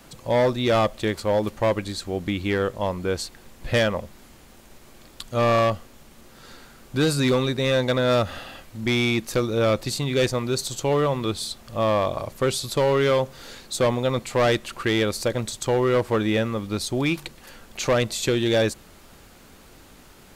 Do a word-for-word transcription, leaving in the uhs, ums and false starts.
all the objects, all the properties will be here on this panel. Uh, this is the only thing I'm gonna be uh, teaching you guys on this tutorial, on this uh, first tutorial. So I'm gonna try to create a second tutorial for the end of this week, trying to show you guys